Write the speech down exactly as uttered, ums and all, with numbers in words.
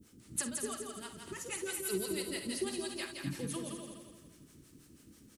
怎么这么准呢？他现在就死活对不对？你说你有讲，我说我。